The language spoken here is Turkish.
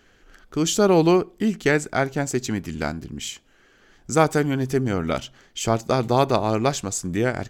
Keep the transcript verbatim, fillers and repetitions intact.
Kılıçdaroğlu ilk kez erken seçimi dillendirmiş. Zaten yönetemiyorlar. Şartlar daha da ağırlaşmasın diye erken